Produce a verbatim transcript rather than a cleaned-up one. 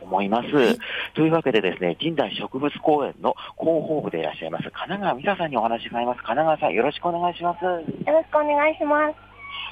思います、はい、というわけでですね、神代植物公園の広報部でいらっしゃいます神奈川美香さんにお話伺います。神奈川さん、よろしくお願いします。よろしくお願いします。